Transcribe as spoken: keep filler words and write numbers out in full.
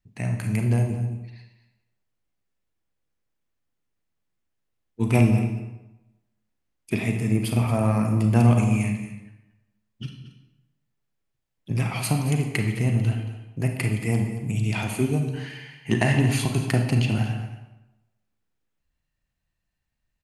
ده كان جامد أوي. وجلة في الحتة دي بصراحة، ده رأيي يعني. لا، حسام غير الكابيتانو ده. ده الكابيتانو يعني حرفيا. الأهلي مفتقد كابتن شبهها.